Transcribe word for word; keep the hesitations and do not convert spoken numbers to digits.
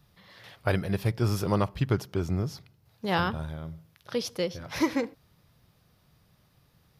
Weil im Endeffekt ist es immer noch People's Business. Ja, Von daher, richtig. Ja.